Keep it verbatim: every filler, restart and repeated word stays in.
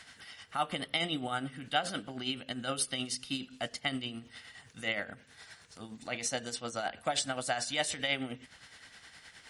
How can anyone who doesn't believe in those things keep attending there? So, like I said, this was a question that was asked yesterday when we